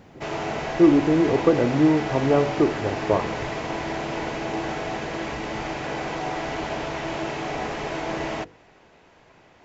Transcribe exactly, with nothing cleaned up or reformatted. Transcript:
Luke recently opened a new Tom Yam Soup restaurant.